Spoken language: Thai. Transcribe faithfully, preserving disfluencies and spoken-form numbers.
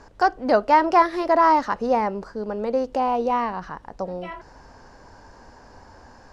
ก็เดี๋ยวแก้มแก้ให้ก็ได้ค่ะพี่แยมคือมันไม่ได้แก้ยากอะค่ะตรง